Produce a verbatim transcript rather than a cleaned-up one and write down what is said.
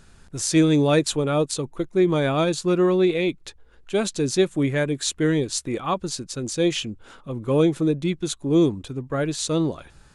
The ceiling lights went out so quickly my eyes literally ached, just as if we had experienced the opposite sensation of going from the deepest gloom to the brightest sunlight.